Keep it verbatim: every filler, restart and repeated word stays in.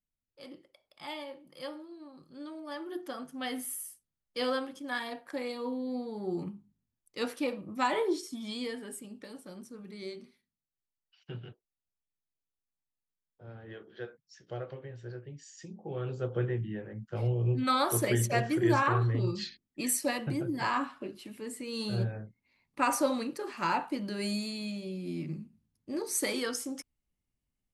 Ele- É, eu não, não lembro tanto, mas eu lembro que na época eu eu fiquei vários dias assim pensando sobre ele. Ah, eu já, se para pra pensar, já tem cinco anos da pandemia, né? Então eu não tô Nossa, com ele isso é tão fresco na bizarro. mente. Isso é bizarro. Tipo assim, É, passou muito rápido e não sei, eu sinto.